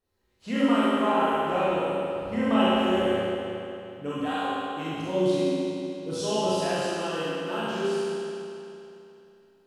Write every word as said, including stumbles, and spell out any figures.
Hear my cry, Yahweh, hear my prayer. No doubt, in closing, the psalmist has in mind not just